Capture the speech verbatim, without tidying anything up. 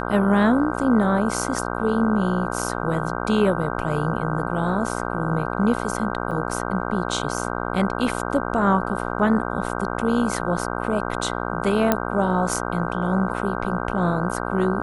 Around the nicest green meads, where the deer were playing in the grass, grew magnificent oaks and beeches, and if the bark of one of the trees was cracked, there grass and long creeping plants grew